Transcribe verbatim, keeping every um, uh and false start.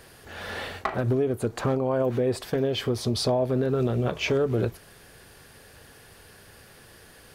I believe it's a tung oil based finish with some solvent in it, I'm not sure, but it's